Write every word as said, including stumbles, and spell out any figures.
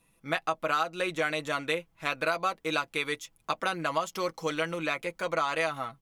ਮੈਂ ਅਪਰਾਧ ਲਈ ਜਾਣੇ ਜਾਂਦੇ ਹੈਦਰਾਬਾਦ ਇਲਾਕੇ ਵਿੱਚ ਆਪਣਾ ਨਵਾਂ ਸਟੋਰ ਖੋਲ੍ਹਣ ਨੂੰ ਲੈ ਕੇ ਘਬਰਾ ਰਿਹਾ ਹਾਂ।